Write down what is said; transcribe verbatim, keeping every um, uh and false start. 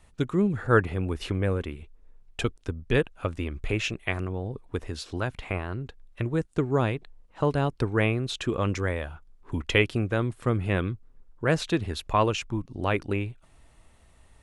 The groom heard him with humility, took the bit of the impatient animal with his left hand, and with the right held out the reins to Andrea, who, taking them from him, rested his polished boot lightly